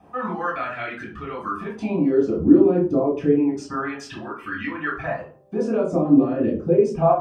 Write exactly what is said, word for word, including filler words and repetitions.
Learn more about how you could put over fifteen years of real-life dog training experience to work for you and your pet. Visit us online at Clay's Top